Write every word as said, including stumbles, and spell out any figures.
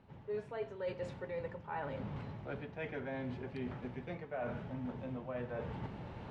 there's a slight delay just for doing the compiling. Well, if you take advantage, if you if you think about it in the, in the way that